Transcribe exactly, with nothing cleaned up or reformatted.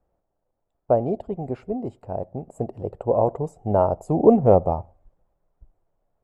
Bei niedrigen Geschwindigkeiten sind Elektroautos nahezu unhörbar.